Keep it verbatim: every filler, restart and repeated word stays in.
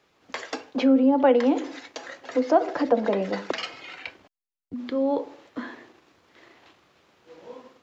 झुर्रियाँ पड़ी हैं वो सब ख़त्म करेगा। तो